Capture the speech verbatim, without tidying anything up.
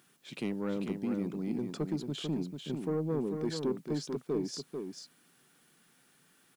She came round obediently and took his machine, and for a moment they stood face to face.